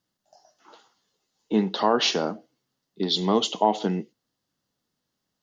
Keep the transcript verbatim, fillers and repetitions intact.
Intarsia is most often